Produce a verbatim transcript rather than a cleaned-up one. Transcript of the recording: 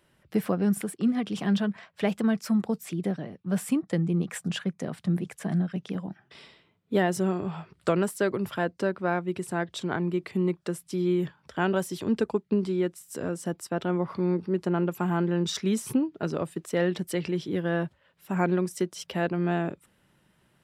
Bevor wir uns das inhaltlich anschauen, vielleicht einmal zum Prozedere. Was sind denn die nächsten Schritte auf dem Weg zu einer Regierung? Ja, also Donnerstag und Freitag war, wie gesagt, schon angekündigt, dass die dreiunddreißig Untergruppen, die jetzt äh, seit zwei, drei Wochen miteinander verhandeln, schließen. Also offiziell tatsächlich ihre Verhandlungstätigkeit einmal